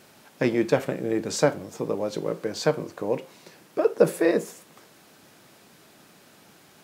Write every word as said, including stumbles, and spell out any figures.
Uh, you definitely need a seventh, otherwise it won't be a seventh chord. But the fifth